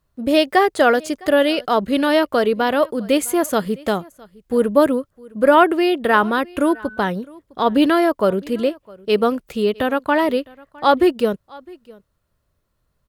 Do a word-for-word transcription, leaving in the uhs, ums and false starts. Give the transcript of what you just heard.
ଭେଗା ଚଳଚ୍ଚିତ୍ରରେ ଅଭିନୟ କରିବାର ଉଦ୍ଦେଶ୍ୟ ସହିତ ପୂର୍ବରୁ ବ୍ରଡୱେ ଡ୍ରାମା ଟ୍ରୁପ୍ ପାଇଁ ଅଭିନୟ କରୁଥିଲେ ଏବଂ ଥିଏଟର କଳାରେ ଅଭିଜ୍ଞ ।